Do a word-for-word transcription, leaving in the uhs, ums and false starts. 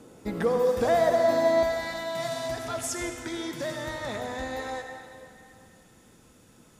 Godere falsitite